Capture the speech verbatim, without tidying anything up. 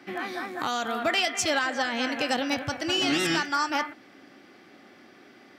और बड़े अच्छे राजा हैं। इनके घर में पत्नी है जिसका नाम है